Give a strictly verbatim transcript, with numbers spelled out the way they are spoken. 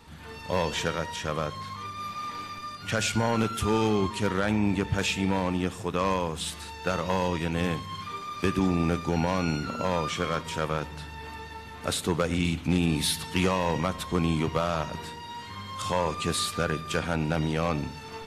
عاشقت شود. چشمان تو که رنگ پشیمانی خداست، در آینه بدون گمان عاشقت شود. از تو بعید نیست قیامت کنی و بعد خاکستر جهنمیان